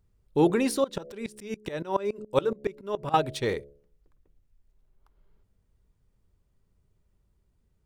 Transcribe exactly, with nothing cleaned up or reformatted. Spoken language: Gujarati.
ઓગણીસસો છત્રીસથી કેનોઇંગ ઓલિમ્પિકનો ભાગ છે.